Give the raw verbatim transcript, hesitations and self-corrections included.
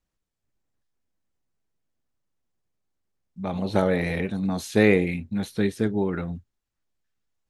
Vamos a ver, no sé, no estoy seguro.